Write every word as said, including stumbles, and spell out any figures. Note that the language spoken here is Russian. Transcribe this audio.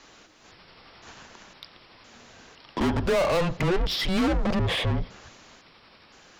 Когда Антон съел грушу.